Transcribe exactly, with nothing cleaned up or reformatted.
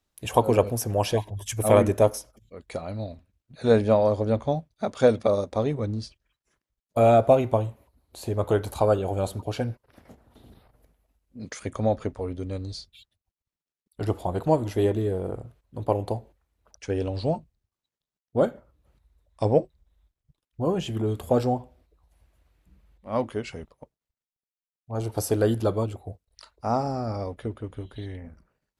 Et je crois qu'au Euh, Japon, c'est moins cher, donc tu peux ah faire la oui, détaxe. euh, carrément. Elle, elle vient, elle revient quand? Après, elle part à Paris ou à Nice? Euh, à Paris, Paris. C'est ma collègue de travail, elle revient la semaine prochaine. Tu ferais comment après pour lui donner à Nice? Je le prends avec moi vu que je vais y aller euh, dans pas longtemps. Tu vas y aller en juin? Ouais, Ah bon? ouais, ouais, j'y vais le trois juin. Ah ok, je savais pas. Ouais, je vais passer l'Aïd là-bas du coup. Ah, ok, ok, ok, ok.